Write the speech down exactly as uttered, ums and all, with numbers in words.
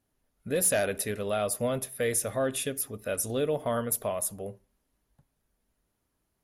This attitude allows one to face the hardships with as little harm as possible.